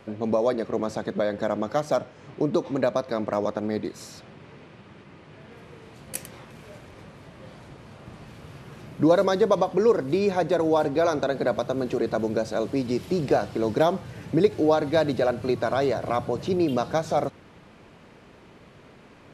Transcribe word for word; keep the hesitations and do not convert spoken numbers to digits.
membawanya ke Rumah Sakit Bayangkara Makassar untuk mendapatkan perawatan medis. Dua remaja babak belur dihajar warga lantaran kedapatan mencuri tabung gas L P G tiga kilogram milik warga di Jalan Pelita Raya, Rapocini, Makassar.